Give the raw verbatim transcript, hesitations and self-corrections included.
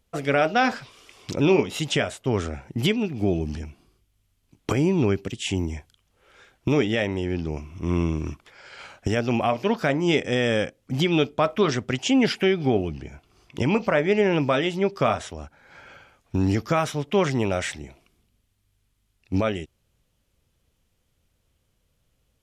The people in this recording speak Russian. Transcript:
В городах, ну, сейчас тоже, гибнут голуби по иной причине. Ну, я имею в виду, я думаю, а вдруг они э, гибнут по той же причине, что и голуби. И мы проверили на болезнь Ньюкасла. Ньюкасл тоже не нашли болезнь.